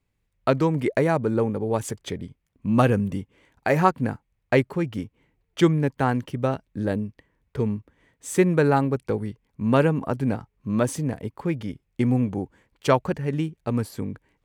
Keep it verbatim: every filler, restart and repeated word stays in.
ꯑꯗꯣꯝꯒꯤ ꯑꯌꯥꯕ ꯂꯧꯅꯕ ꯋꯥꯁꯛꯆꯔꯤ ꯃꯔꯝꯗꯤ ꯑꯩꯍꯥꯛꯅ ꯑꯩꯈꯣꯏꯒꯤ ꯆꯨꯝꯅ ꯇꯥꯟꯈꯤꯕ ꯂꯟ ꯊꯨꯝ ꯁꯤꯟꯕ ꯂꯥꯡꯕ ꯇꯧꯏ, ꯃꯔꯝ ꯑꯗꯨꯅ ꯃꯁꯤꯅ ꯑꯩꯈꯣꯏꯒꯤ ꯏꯃꯨꯡꯕꯨ ꯆꯥꯎꯈꯠꯍꯜꯂꯤ ꯑꯃꯁꯨꯡ